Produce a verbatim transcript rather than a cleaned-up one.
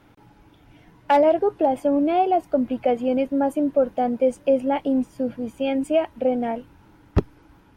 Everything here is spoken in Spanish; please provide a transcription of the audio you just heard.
A largo plazo una de las complicaciones más importantes es la insuficiencia renal.